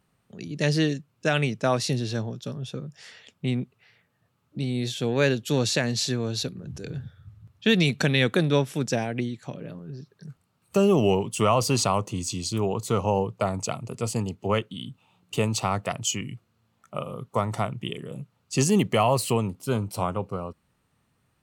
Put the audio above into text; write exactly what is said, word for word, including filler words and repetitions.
力，但是当你到现实生活中的时候，你你所谓的做善事或什么的，就是你可能有更多复杂的利益考量。但是我主要是想要提及，是我最后当然讲的，就是你不会以偏差感去呃观看别人。其实你不要说你真的从来都不要，